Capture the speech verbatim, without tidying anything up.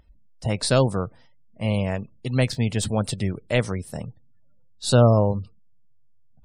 takes over, and it makes me just want to do everything. So